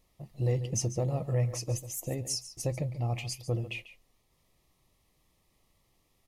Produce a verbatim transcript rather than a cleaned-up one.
Lake Isabella ranks as the state's second largest village.